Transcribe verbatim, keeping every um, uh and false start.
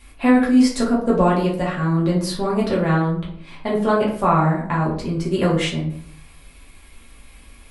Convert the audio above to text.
Heracles took up the body of the hound and swung it around and flung it far out into the ocean.